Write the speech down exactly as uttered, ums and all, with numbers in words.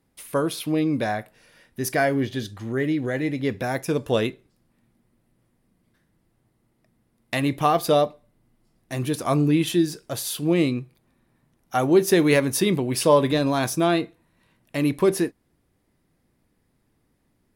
first swing back, this guy was just gritty, ready to get back to the plate. And he pops up and just unleashes a swing. I would say we haven't seen, but we saw it again last night. And he puts it